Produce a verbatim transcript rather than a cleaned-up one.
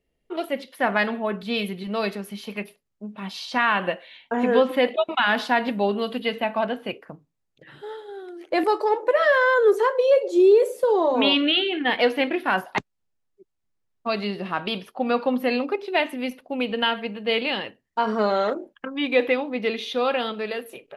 Você, tipo, você vai num rodízio de noite, você chega empachada. Se Aham. você tomar chá de boldo, no outro dia você acorda seca. Eu vou comprar, não sabia disso. Menina, eu sempre faço. Rodízio do Habib's, comeu como se ele nunca tivesse visto comida na vida dele antes. Aham. Amiga, tem um vídeo ele chorando, ele assim,